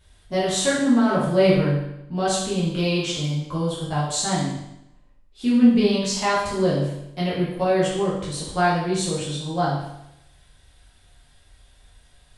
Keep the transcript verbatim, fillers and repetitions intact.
That a certain amount of labor must be engaged in goes without saying. Human beings have to live, and it requires work to supply the resources of life.